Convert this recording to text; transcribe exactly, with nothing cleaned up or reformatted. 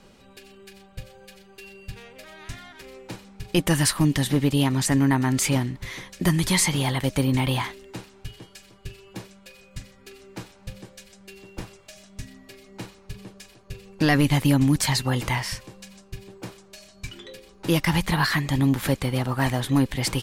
Y todos juntos viviríamos en una mansión, donde yo sería la veterinaria. La vida dio muchas vueltas. Y acabé trabajando en un bufete de abogados muy prestigioso.